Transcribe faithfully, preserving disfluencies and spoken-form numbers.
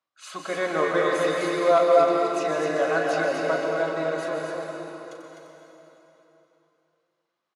Zuk ere norbere zikilua iritziaren garrantzia aipatu behar dira zuen.